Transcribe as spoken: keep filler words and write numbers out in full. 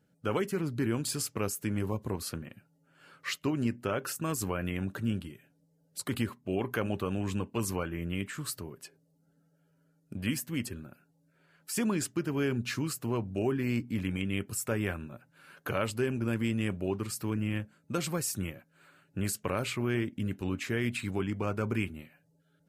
Давайте разберемся с простыми вопросами. Что не так с названием книги? С каких пор кому-то нужно позволение чувствовать? Действительно, все мы испытываем чувства более или менее постоянно, каждое мгновение бодрствования, даже во сне, не спрашивая и не получая чьего-либо одобрения.